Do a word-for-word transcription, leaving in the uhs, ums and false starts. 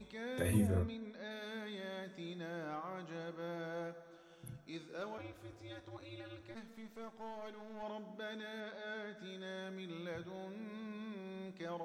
كانوا من آياتنا عجبا إذ أوى الفتية إلى الكهف فقالوا ربنا آتنا من لدنك